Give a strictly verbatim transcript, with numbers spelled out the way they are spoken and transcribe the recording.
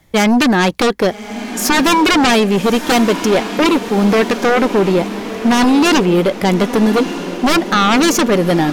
രണ്ട് നായ്ക്കൾക്ക് സ്വതന്ത്രമായി വിഹരിക്കാൻ പറ്റിയ ഒരു പൂന്തോട്ടത്തോടു കൂടിയ നല്ലൊരു വീട് കണ്ടെത്തുന്നതിൽ ഞാൻ ആവേശഭരിതനാണ്.